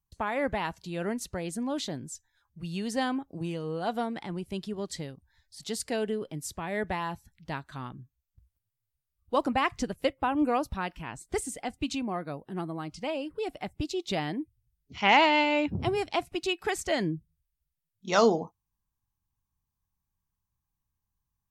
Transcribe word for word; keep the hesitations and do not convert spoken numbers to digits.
Inspire Bath deodorant sprays and lotions. We use them, we love them, and we think you will too. So just go to inspire bath dot com. Welcome back to the Fit Bottom Girls podcast. This is F B G Margot, and on the line today, we have F B G Jen. Hey. And we have F B G Kristen. Yo.